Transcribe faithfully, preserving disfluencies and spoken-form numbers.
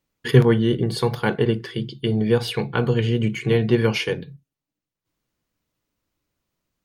Il prévoyait une centrale électrique et une version abrégée du tunnel d'Evershed.